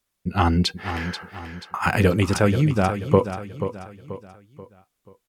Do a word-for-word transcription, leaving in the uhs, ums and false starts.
And, and, and I don't need to tell you that, but, but, but, but